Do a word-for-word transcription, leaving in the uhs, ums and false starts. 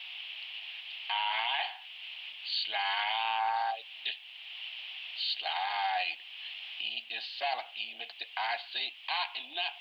I slide, slide. E is silent. E makes the I say I and not